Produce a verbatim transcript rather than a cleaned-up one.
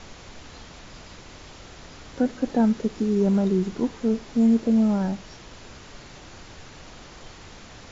Только там такие, я молюсь, буквы я не поняла.